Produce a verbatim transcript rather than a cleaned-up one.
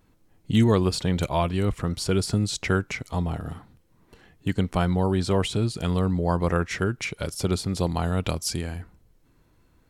You are listening to audio from Citizens Church Elmira. You can find more resources and learn more about our church at citizens elmira dot c a.